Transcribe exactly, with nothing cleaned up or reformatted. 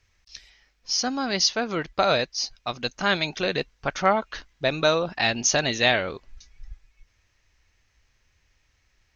Some of his favorite poets of the time included Petrarch, Bembo and Sannazaro.